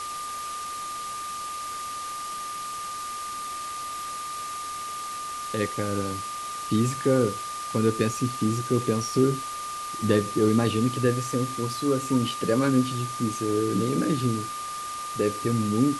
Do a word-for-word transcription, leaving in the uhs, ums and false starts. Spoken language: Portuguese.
É, cara, física, quando eu penso em física, eu penso, deve, eu imagino que deve ser um curso, assim, extremamente difícil. Eu nem imagino. Deve ter muito